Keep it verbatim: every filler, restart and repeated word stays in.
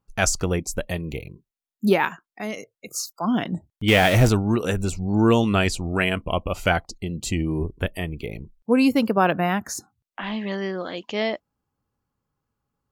escalates the end game. Yeah, it's fun. Yeah, it has a real, it has this real nice ramp up effect into the end game. What do you think about it, Max? I really like it.